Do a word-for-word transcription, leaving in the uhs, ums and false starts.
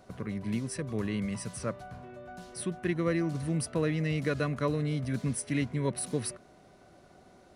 который длился более месяца. Суд приговорил к двум с половиной годам колонии девятнадцатилетнего псковского